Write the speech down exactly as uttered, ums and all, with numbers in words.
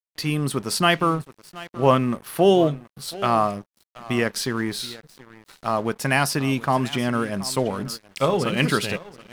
teams with the sniper, one full uh, B X series uh, with tenacity, comms jammer, and swords. Oh, so interesting. interesting.